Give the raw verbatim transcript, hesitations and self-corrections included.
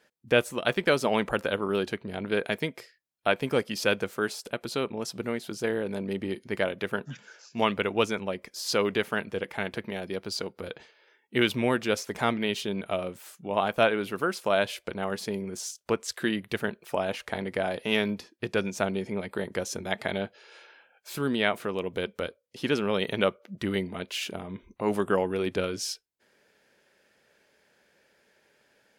that's I think that was the only part that ever really took me out of it. I think I think like you said, the first episode Melissa Benoist was there, and then maybe they got a different one, but it wasn't like so different that it kind of took me out of the episode. But it was more just the combination of, well, I thought it was Reverse Flash, but now we're seeing this Blitzkrieg, different Flash kind of guy, and it doesn't sound anything like Grant Gustin. That kind of threw me out for a little bit, but he doesn't really end up doing much. Um, Overgirl really does.